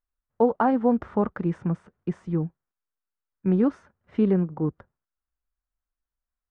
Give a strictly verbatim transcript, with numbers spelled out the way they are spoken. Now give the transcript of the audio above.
All I want for Christmas is you. Muse, Feeling Good.